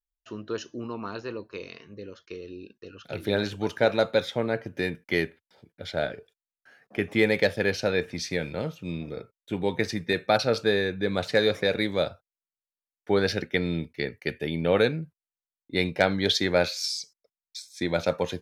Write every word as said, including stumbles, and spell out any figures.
asunto es uno más de lo que de los que el, de los que al final es buscar la persona que te que o sea que tiene que hacer esa decisión, ¿no? Supongo que si te pasas de demasiado hacia arriba puede ser que, que, que te ignoren, y en cambio si vas si vas a, posi-